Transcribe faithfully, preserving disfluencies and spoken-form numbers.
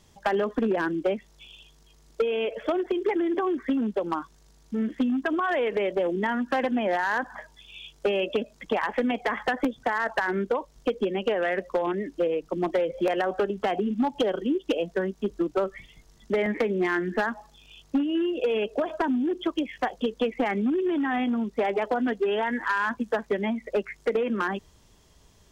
escalofriantes, eh, son simplemente un síntoma, un síntoma de, de, de una enfermedad eh, que, que hace metástasis cada tanto, que tiene que ver con, eh, como te decía, el autoritarismo que rige estos institutos de enseñanza. Y eh, cuesta mucho que, que, que se animen a denunciar ya cuando llegan a situaciones extremas